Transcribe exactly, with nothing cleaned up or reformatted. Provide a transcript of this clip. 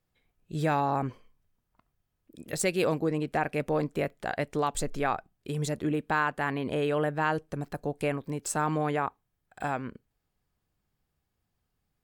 Ja sekin on kuitenkin tärkeä pointti, että, että lapset ja ihmiset ylipäätään niin ei ole välttämättä kokenut niitä samoja äm,